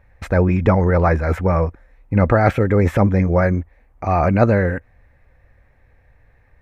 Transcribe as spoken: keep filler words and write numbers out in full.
that we don't realize as well. You know, perhaps we're doing something when uh, another